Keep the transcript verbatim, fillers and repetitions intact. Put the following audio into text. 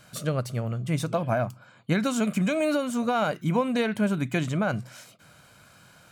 신전 같은 경우는 좀 있었다고 봐요. 예를 들어서 저는 김정민 선수가 이번 대회를 통해서 느껴지지만